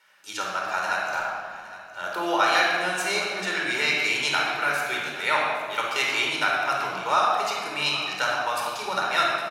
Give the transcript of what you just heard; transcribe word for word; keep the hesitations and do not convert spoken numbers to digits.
이전만 가능합니다. 또 아이알피는 세액 공제를 위해 개인이 납입을 할 수도 있는데요. 이렇게 개인이 납입한 돈과 퇴직금이 일단 한번 섞이고 나면